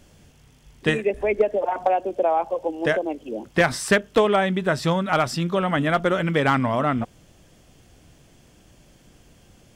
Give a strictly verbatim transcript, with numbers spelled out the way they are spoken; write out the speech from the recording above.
Te, y después ya te vas para tu trabajo con mucha te, energía. Te acepto la invitación a las cinco de la mañana, pero en verano, ahora no.